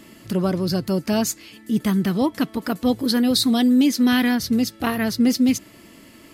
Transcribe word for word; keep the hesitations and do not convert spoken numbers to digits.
trobar-vos a totes i tant de bo que a poc a poc us aneu sumant més mares, més pares, més més...